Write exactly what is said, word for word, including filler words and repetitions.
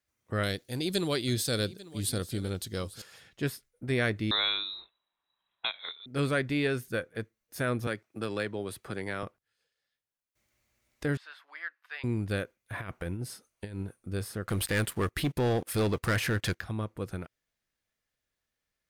Right. And even what you said, at, you said a few minutes ago, just the idea, those ideas that it sounds like the label was putting out. There's this weird thing that happens in this circumstance where people feel the pressure to come up with an